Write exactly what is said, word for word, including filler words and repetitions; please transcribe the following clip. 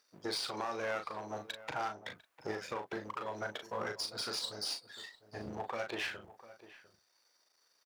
The Somalia government thanked the Ethiopian government for its assistance in Mogadishu.